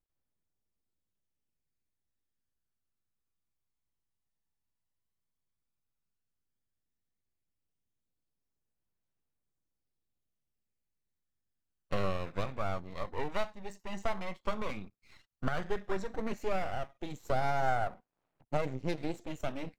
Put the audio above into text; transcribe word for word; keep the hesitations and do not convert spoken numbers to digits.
É verdade. Eu já tive esse pensamento também. Mas depois eu comecei a, a pensar, a rever esse pensamento.